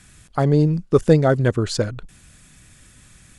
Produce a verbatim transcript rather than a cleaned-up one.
I mean, the thing I've never said.